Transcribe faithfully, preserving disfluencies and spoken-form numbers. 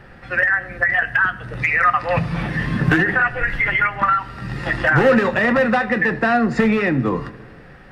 Julio, ¿es verdad que te están siguiendo?